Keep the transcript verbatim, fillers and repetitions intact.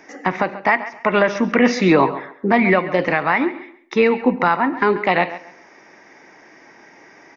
afectats per la supressió del lloc de treball que ocupaven amb caràcter